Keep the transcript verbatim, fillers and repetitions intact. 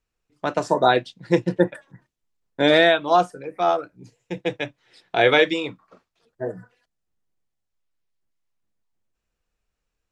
Matar a saudade. É, nossa, nem fala. Aí vai vir. É.